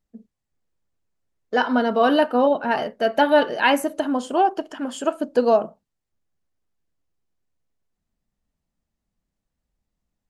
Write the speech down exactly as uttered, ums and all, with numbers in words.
لا، ما انا بقول لك اهو، هتشتغل عايز تفتح مشروع، تفتح مشروع في التجارة.